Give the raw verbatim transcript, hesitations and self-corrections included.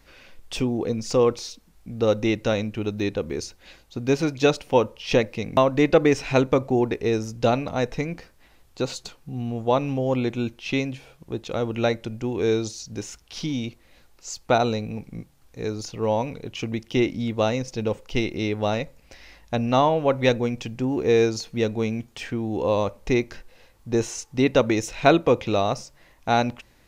to insert the data into the database. So this is just for checking. Now database helper code is done. I think just one more little change which I would like to do is this key spelling is wrong. It should be K E Y instead of K A Y. And now what we are going to do is we are going to uh, take this database helper class and